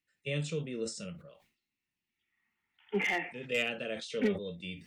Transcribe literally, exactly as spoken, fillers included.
The answer will be lisinopril. Okay. They add that extra level of deep